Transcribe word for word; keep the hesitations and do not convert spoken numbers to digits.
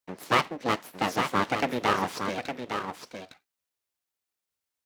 zweiten Platz der sofortige Wiederaufstieg.